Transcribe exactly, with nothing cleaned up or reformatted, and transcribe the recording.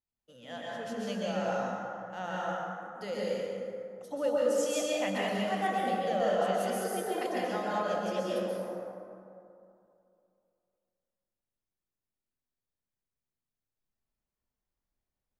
呃，就是那个呃，对，后会无期，感觉他在里面的角色配度还挺高的，演技也不错。